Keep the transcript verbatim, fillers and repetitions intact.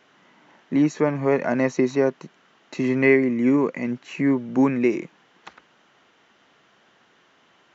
Lee Seng Huat Anastasia Tjendri Liew and Chew Boon Lay